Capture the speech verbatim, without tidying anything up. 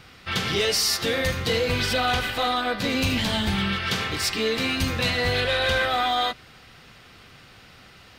Yesterdays are far behind. It's getting better all